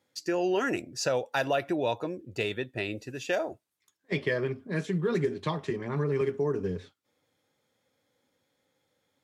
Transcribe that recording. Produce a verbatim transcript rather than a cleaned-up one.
still learning. So I'd like to welcome David Payne to the show. Hey, Kevin. It's really good to talk to you, man. I'm really looking forward to this.